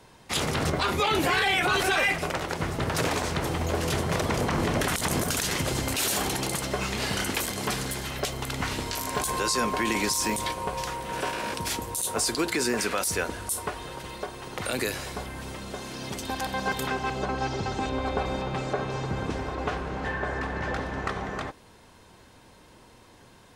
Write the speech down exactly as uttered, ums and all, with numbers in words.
Achtung! Hey, Fahrzeug! Das ist ja ein billiges Ding. Hast du gut gesehen, Sebastian? Danke.